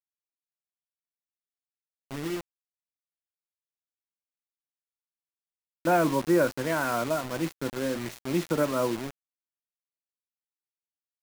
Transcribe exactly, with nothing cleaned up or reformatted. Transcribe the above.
لا البطيئة سريعة، لا ماليش في الراب، مش ماليش في الراب قوي.